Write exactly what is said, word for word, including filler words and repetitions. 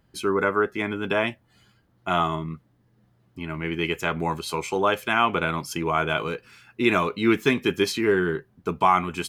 or whatever at the end of the day. Um, you know, maybe they get to have more of a social life now, but I don't see why that would, you know, you would think that this year the bond would just